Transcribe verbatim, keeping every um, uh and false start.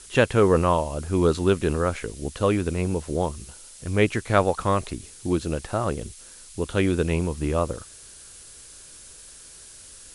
Chateau Renaud, who has lived in Russia, will tell you the name of one, and Major Cavalcanti, who is an Italian, will tell you the name of the other.